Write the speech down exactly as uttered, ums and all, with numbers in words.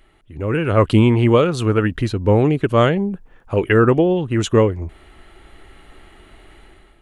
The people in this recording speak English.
You noted how keen he was with every piece of bone he could find, how irritable he was growing.